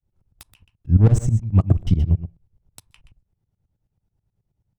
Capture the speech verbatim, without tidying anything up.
Lwasi ma otieno.